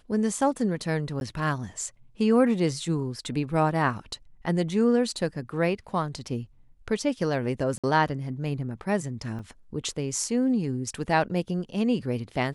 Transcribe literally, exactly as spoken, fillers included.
When the Sultan returned to his palace, he ordered his jewels to be brought out, and the jewelers took a great quantity, particularly those Aladdin had made him a present of, which they soon used without making any great advance